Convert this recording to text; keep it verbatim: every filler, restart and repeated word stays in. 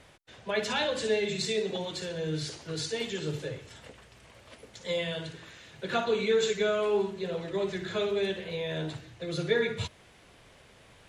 My title today, as you see in the bulletin, is The Stages of Faith. And a couple of years ago, you know, we were going through COVID, and there was a very